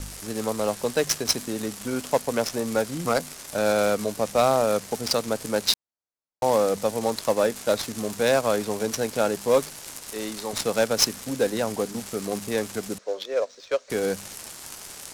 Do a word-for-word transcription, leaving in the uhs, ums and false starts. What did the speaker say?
les éléments dans leur contexte, c'était les deux, trois premières années de ma vie. Ouais. Euh, mon papa, euh, professeur de mathématiques, euh, pas vraiment de travail, prêt à suivre mon père, euh, ils ont vingt-cinq ans à l'époque, et ils ont ce rêve assez fou d'aller en Guadeloupe monter un club de plongée. Alors c'est sûr que